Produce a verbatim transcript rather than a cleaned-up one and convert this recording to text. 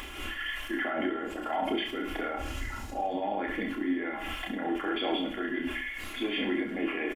you're trying to accomplish. But uh, all in all, I think we, uh, you know, we put ourselves in a very good position. We didn't make a